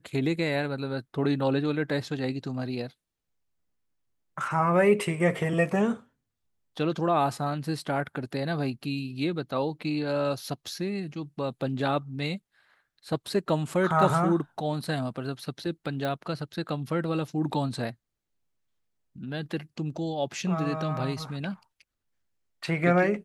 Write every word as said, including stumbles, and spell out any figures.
खेले क्या यार, मतलब थोड़ी नॉलेज वाले टेस्ट हो जाएगी तुम्हारी यार। हाँ भाई ठीक है, खेल लेते हैं। चलो थोड़ा आसान से स्टार्ट करते हैं ना भाई। कि ये बताओ कि अ, सबसे जो प- पंजाब में सबसे कंफर्ट हाँ का हाँ। फूड कौन सा है वहाँ पर। सब सबसे पंजाब का सबसे कंफर्ट वाला फूड कौन सा है। मैं तेरे तुमको ऑप्शन दे देता हूँ भाई आ, इसमें ना। ठीक है क्योंकि भाई।